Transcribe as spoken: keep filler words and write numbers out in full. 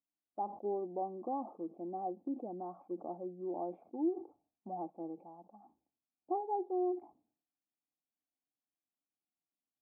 و قربانگاه رو که نزدیک مخفیگاه یوآش بود محاصره کردند. بعد از اون